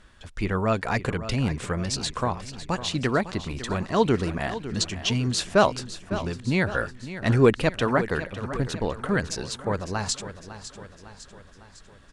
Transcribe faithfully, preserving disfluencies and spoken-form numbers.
of Peter Rugg I could obtain from Missus Croft, but she directed me to an elderly man, Mister James Felt, who lived near her, and who had kept a record of the principal occurrences for the last